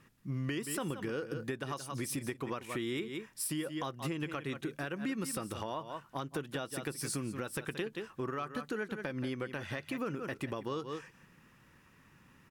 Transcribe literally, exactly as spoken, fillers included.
මේ සමග දෙදහස් විසි දෙක වර්ෂයේ සිය අධ්‍යයන කටයුතු ආරම්භීම සඳහා අන්තර්ජාතික සිසුන් රැසකට රට තුළට පැමිණීමට හැකිවනු ඇති බව